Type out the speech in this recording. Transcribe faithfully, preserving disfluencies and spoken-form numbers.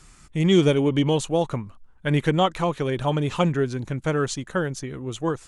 He knew that it would be most welcome, and he could not calculate how many hundreds in Confederacy currency it was worth.